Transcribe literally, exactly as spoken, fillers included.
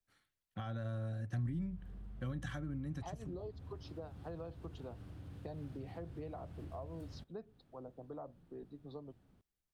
على تمرين لو انت حابب ان انت هل تشوف. اللايف كوتش ده هل اللايف كوتش ده كان بيحب يلعب بالارنولد سبليت ولا كان بيلعب بيديك نظام